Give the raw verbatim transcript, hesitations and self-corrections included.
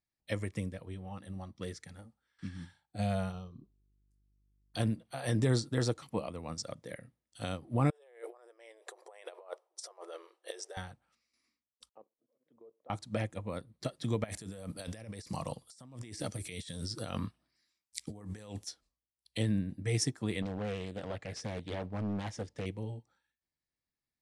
everything that we want in one place, kind of. Mm-hmm. Um, and and there's there's a couple other ones out there. Uh, one of the one of the main complaint about some of them is that uh, to go talk to back about to, to go back to the uh, database model. Some of these applications um, were built in basically in a way that, like I said, you have one massive table